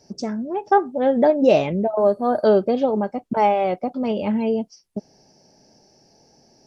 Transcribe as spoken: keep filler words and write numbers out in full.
Trắng ấy không, đơn giản đồ thôi. Ừ, cái rượu mà các bà các mẹ hay